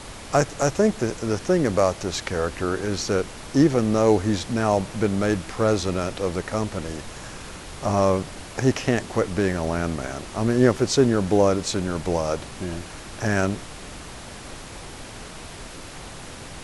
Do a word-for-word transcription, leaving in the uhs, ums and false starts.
I, th I think the, the thing about this character is that even though he's now been made president of the company, uh, he can't quit being a landman. I mean, you know, if it's in your blood, it's in your blood. Yeah. And